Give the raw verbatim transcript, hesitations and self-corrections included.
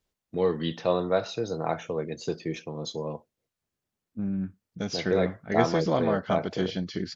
more retail investors and actual like institutional as well. Mm, that's And I feel true. like I that guess there's might a lot play a more factor. competition too